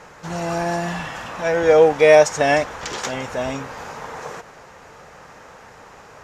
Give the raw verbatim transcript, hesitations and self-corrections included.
Nah, maybe the old gas tank, just anything.